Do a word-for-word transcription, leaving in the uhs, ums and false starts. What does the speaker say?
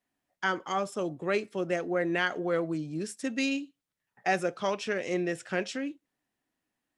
I'm also grateful that we're not where we used to be as a culture in this country.